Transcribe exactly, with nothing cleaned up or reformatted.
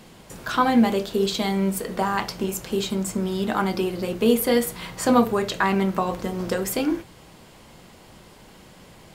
common medications that these patients need on a day-to-day basis, some of which I'm involved in dosing.